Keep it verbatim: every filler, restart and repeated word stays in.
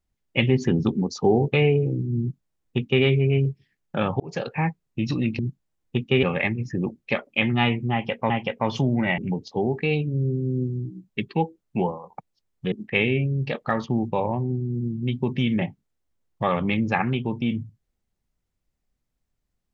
em sẽ sử dụng một số cái cái cái, cái, cái ờ, hỗ trợ khác, ví dụ như cái cái, cái ở em sẽ sử dụng kẹo, em ngay ngay kẹo cao ngay kẹo cao su này, một số cái cái thuốc của đến cái kẹo cao su có nicotine này, hoặc là miếng dán nicotine.